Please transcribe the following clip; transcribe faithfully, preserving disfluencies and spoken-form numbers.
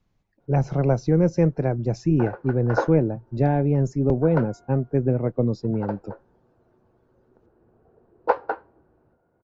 Las relaciones entre Abjasia y Venezuela ya habían sido buenas antes del reconocimiento.